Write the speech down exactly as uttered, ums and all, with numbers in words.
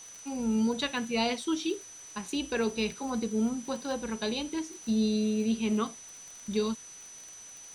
mucha cantidad de sushi, así, pero que es como tipo un puesto de perro calientes, y dije no, yo